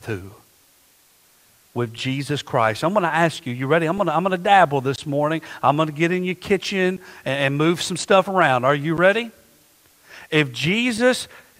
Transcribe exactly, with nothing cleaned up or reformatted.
through with Jesus Christ. I'm going to ask you, you ready? I'm going to, I'm going to dabble this morning. I'm going to get in your kitchen and, and move some stuff around. Are you ready? If Jesus